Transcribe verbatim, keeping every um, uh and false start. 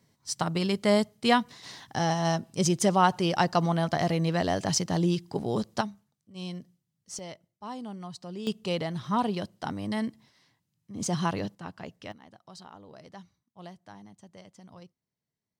stabiliteettia ja sitten se vaatii aika monelta eri niveleltä sitä liikkuvuutta, niin se painonnostoliikkeiden harjoittaminen, niin se harjoittaa kaikkia näitä osa-alueita olettaen, että sä teet sen oikein.